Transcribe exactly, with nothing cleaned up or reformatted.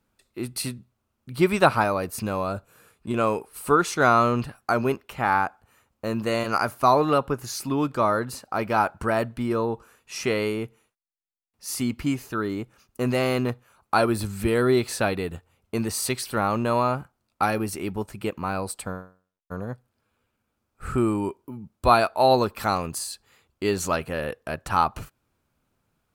to give you the highlights, Noah, you know, first round, I went Cat, and then I followed it up with a slew of guards. I got Brad Beal, Shea, C P three, and then I was very excited. In the sixth round, Noah, I was able to get Miles Turner, who, by all accounts, is like a, a top